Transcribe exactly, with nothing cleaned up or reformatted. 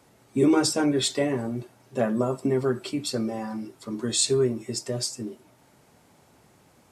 You must understand that love never keeps a man from pursuing his destiny.